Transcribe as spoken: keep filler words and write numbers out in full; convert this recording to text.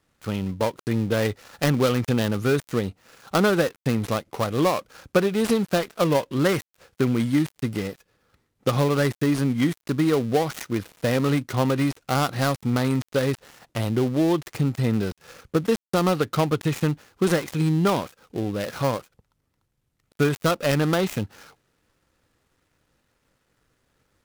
between Boxing Day and Wellington Anniversary. I know that seems like quite a lot, but it is in fact a lot less than we used to get. The holiday season used to be awash with family comedies, art house mainstays and awards contenders, but this summer the competition was actually not all that hot. First up, animation.